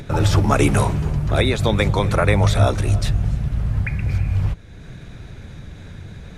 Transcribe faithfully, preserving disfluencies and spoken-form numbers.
Del submarino. Ahí es donde encontraremos a Aldrich.